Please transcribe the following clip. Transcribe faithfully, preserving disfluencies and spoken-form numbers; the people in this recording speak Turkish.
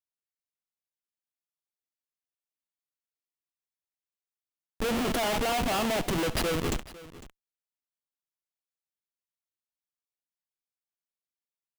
İtaatlar falan hatırlatıyor.